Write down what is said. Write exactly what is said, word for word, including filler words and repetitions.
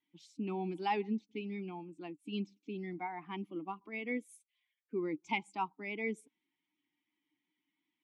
no one was allowed into the clean room, no one was allowed to see into the clean room bar a handful of operators who were test operators.